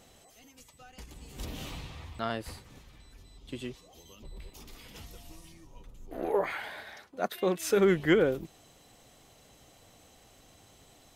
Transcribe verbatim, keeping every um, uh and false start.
Nice. G G. That felt so good.